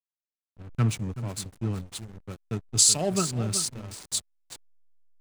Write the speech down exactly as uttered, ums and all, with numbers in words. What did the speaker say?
It comes from the fossil fuel industry. But the, the solventless stuff